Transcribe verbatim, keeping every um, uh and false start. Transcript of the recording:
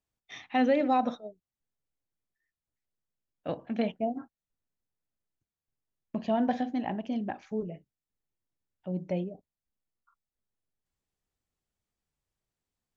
احنا زي بعض خالص. أو- كمان، وكمان بخاف من الاماكن المقفوله او الضيقه.